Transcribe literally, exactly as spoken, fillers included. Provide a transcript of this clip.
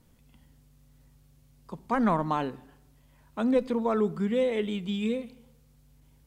Que pas normal. Ang trobat lo gure e li die